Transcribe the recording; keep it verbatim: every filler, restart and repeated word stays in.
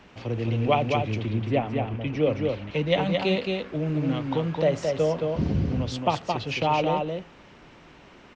del linguaggio che utilizziamo tutti i giorni ed è anche un contesto, uno spazio sociale